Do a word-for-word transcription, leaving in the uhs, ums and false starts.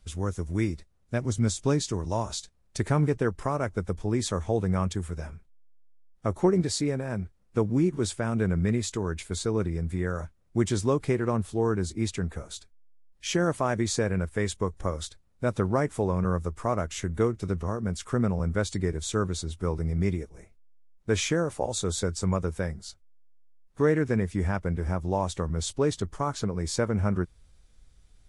worth of weed that was misplaced or lost, to come get their product that the police are holding onto for them. According to C N N, the weed was found in a mini storage facility in Vieira, which is located on Florida's eastern coast. Sheriff Ivey said in a Facebook post that the rightful owner of the product should go to the department's Criminal Investigative Services building immediately. The sheriff also said some other things. Greater than if you happen to have lost or misplaced approximately seven hundred